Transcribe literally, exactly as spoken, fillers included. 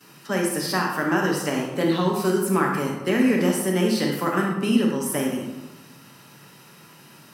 Place to shop for Mother's Day, then Whole Foods Market. They're your destination for unbeatable savings.